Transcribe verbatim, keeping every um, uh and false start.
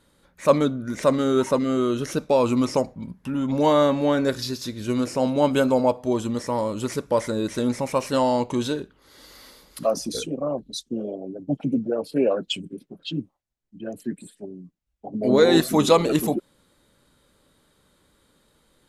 Ça me, ça me, ça me, je sais pas, je me sens plus, moins, moins énergétique, je me sens moins bien dans ma peau, je me sens, je sais pas, c'est, c'est une sensation que j'ai. Bah, c'est sûr, hein, parce qu'il y a beaucoup de bienfaits à l'activité sportive. Bienfaits qui sont Ouais, hormonaux, il c'est faut des jamais, il bienfaits faut